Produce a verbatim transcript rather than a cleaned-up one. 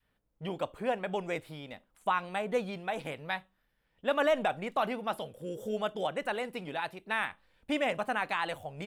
อยู่กับเพื่อนไหมบนเวทีเนี่ยฟังไหมได้ยินไหมเห็นไหมแล้วมาเล่นแบบนี้ตอนที่กูมาส่งครูครูมาตรวจได้จะเล่นจริงอยู่แล้วอาทิตย์หน้าพี่ไม่เห็นพัฒนาการเลยของนิ